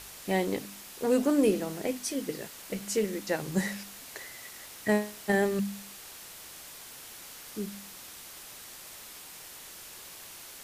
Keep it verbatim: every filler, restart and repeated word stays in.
Yani uygun değil ona. Etçil biri. Etçil bir canlı. Em,